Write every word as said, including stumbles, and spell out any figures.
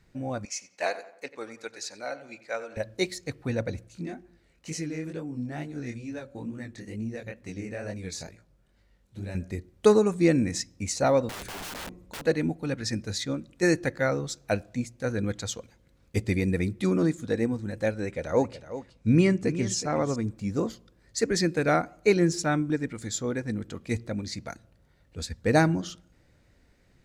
Vamos a visitar el pueblito artesanal ubicado en la ex Escuela Palestina, que celebra un año de vida con una entretenida cartelera de aniversario. Durante todos los viernes y sábados contaremos con la presentación de destacados artistas de nuestra zona. Este viernes veintiuno disfrutaremos de una tarde de karaoke, mientras que el sábado veintidós se presentará el ensamble de profesores de nuestra orquesta municipal. Los esperamos